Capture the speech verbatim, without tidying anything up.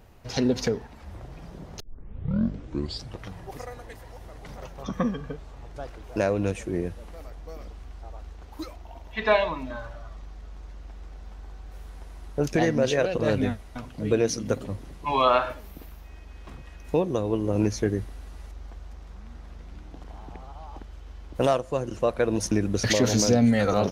تحلبتو بس لعونا شويه حتى الفيلم هذه طلع بلا صدقها هو والله والله نسري انا اعرف واحد الفاكر مسلي يلبس شوف الزميل غلط